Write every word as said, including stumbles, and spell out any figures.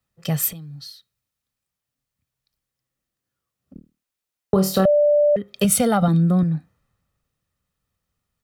¿Qué hacemos? Puesto al es el abandono.